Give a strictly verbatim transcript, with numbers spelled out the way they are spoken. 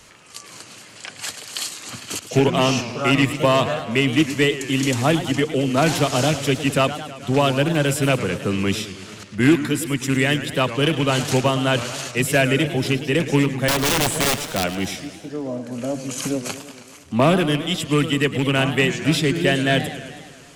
Kur'an, elifba, mevlid ve ilmihal gibi onlarca Arapça kitap duvarların arasına bırakılmış. Büyük kısmı çürüyen kitapları bulan çobanlar eserleri poşetlere koyup kayaların üstüne çıkarmış. Mağaranın iç bölgede bulunan ve dış etkenler